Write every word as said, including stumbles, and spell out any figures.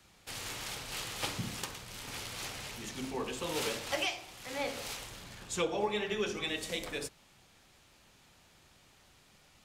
You scoot forward just a little bit. Okay, I'm in. So what we're going to do is we're going to take this